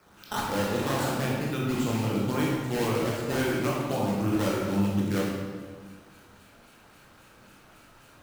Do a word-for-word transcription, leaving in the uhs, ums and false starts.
Eh, jag tittar du som går in på ett högre barn och brukar